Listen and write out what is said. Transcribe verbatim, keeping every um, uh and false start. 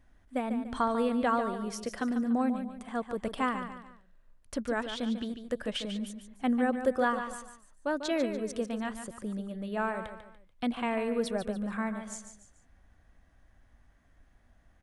Then Polly and Dolly used to come in the morning to help with the cab, to brush and beat the cushions and rub the glass, while Jerry was giving us a cleaning in the yard, and Harry was rubbing the harness.